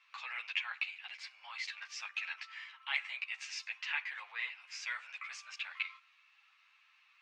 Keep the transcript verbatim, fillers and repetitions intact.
colour in the turkey, and it's moist and it's succulent. I think it's a spectacular way of serving the Christmas turkey.